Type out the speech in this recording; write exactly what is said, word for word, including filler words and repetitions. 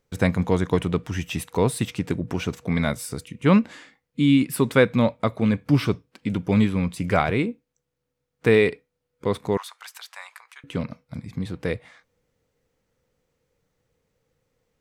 пристен към кози, който да пуши чист кос. Всичките го пушат в комбинация с тютюн. И съответно, ако не пушат и допълнително цигари, те по-скоро са пристрастени към тютюна. Нали? В смисъл, те